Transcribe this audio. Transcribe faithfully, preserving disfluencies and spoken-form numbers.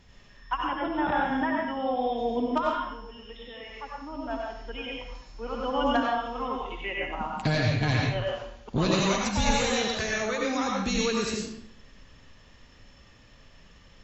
احنا كنا ننادوا ونطالبوا باش يحسنوا لنا في الطريق ويردوا لنا الفروج زياده معاهم. ايه ايه ولا يعد به ولا القيرواني وعد به ولا